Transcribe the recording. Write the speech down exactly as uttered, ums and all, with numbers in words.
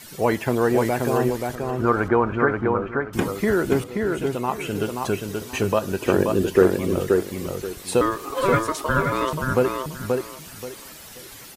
While you turn the radio, While back, on, radio back on, in order to go into straight go into straight mode. Here, there's here, there's an option to, to, to push a button to turn it into straight mode. So, so but but but.